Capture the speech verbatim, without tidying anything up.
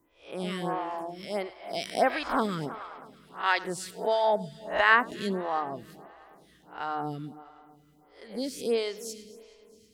And, and every time I just fall back in love. Um, this is